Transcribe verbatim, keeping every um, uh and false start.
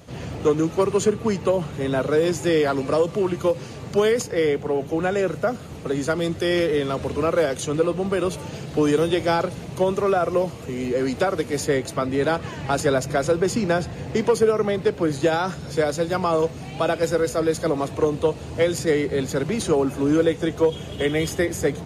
donde un cortocircuito en las redes de alumbrado público pues eh, provocó una alerta. Precisamente en la oportuna reacción de los bomberos pudieron llegar, controlarlo y evitar de que se expandiera hacia las casas vecinas, y posteriormente pues ya se hace el llamado para que se restablezca lo más pronto el, el servicio o el fluido eléctrico en este sector.